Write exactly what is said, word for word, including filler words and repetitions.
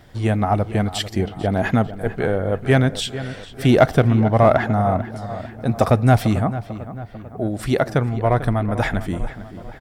على بيانيتش كتير. يعني احنا بيانيتش في اكثر من مباراة احنا انتقدناه فيها، وفي اكثر من مباراة كمان مدحنا فيه.